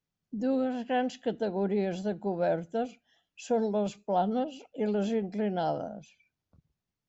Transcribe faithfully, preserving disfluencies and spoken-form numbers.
Dues grans categories de cobertes són les planes i les inclinades.